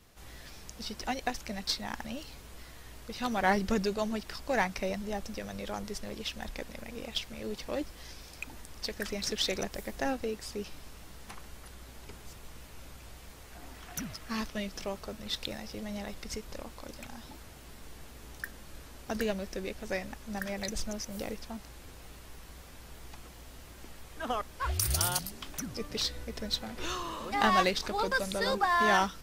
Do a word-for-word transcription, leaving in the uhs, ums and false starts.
Úgyhogy azt kéne csinálni, hogy hamar ágyba dugom, hogy korán kelljen el tudja menni randizni, vagy ismerkedni, meg ilyesmi. Úgyhogy csak az ilyen szükségleteket elvégzi. Hát mondjuk trollkodni is kéne, hogy menjen egy picit trollkodjon el. Addig, amíg többiek hazajönnek, nem érnek, de szerintem az mindjárt itt van. Itt is, itt is van. Emelést kapott, gondolom. Ja.